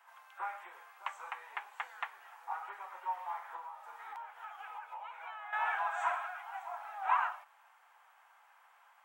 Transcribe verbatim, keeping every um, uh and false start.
Thank you. Cities. I pick up the door, Michael. To me.